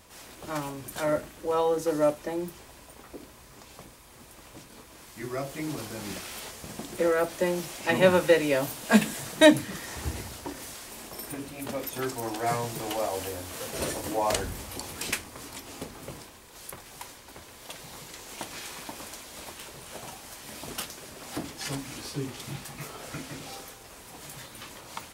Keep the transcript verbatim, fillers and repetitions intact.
Um, our well is erupting. Erupting within... Erupting. Sure. I have a video. fifteen foot circle around the well then, of water. Something to see.